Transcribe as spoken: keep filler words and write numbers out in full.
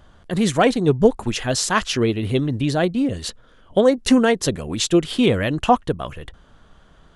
And he's writing a book which has saturated him in these ideas. Only two nights ago we stood here and talked about it.